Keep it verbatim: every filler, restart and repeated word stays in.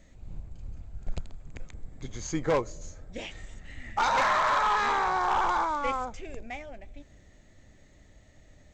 Did you see ghosts? Yes. Ah! There's two, a male and a female.